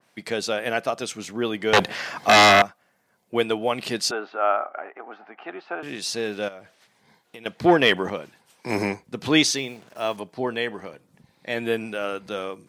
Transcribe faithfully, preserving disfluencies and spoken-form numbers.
because, uh, and I thought this was really good. Uh, when the one kid says, uh, it was the kid who said it, he said, uh, in a poor neighborhood, mm-hmm. the policing of a poor neighborhood. And then uh, the